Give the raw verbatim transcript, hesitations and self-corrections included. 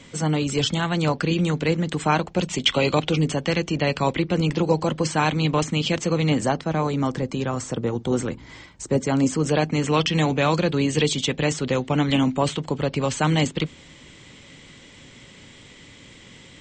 Zano izjašnjavanje o krivnji u predmetu Faruk Prcić, kojeg optužnica tereti da je kao pripadnik drugog korpusa armije Bosne i Hercegovine zatvarao i maltretirao Srbe u Tuzli. Specijalni sud za ratne zločine u Beogradu izreći će presude u ponovljenom postupku protiv osamnaest pripadnika